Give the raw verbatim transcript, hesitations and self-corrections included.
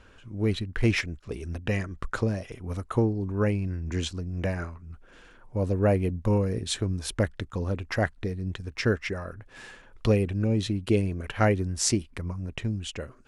waited patiently in the damp clay, with a cold rain drizzling down, while the ragged boys whom the spectacle had attracted into the churchyard played a noisy game at hide-and-seek among the tombstones.